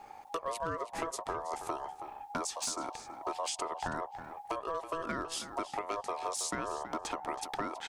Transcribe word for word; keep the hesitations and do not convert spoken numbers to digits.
Speed of principle of the film, as he said, that he stood appeared, the earthly years that prevented his seeing the temperate bridge.